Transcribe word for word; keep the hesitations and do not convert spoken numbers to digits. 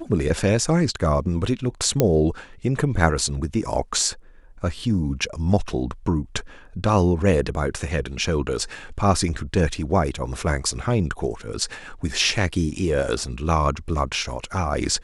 Normally a fair-sized garden, but it looked small in comparison with the ox. A huge, mottled brute, dull red about the head and shoulders, passing to dirty white on the flanks and hindquarters, with shaggy ears and large bloodshot eyes.